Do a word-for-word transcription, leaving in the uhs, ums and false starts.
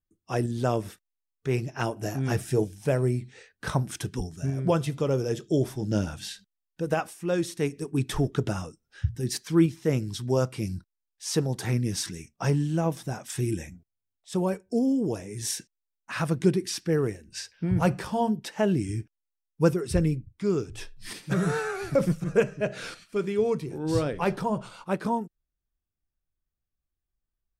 I love being out there. Mm. I feel very comfortable there. Mm. Once you've got over those awful nerves. But that flow state that we talk about, those three things working simultaneously, I love that feeling. So I always have a good experience. Mm. I can't tell you whether it's any good for, for the audience. Right. I can't, I can't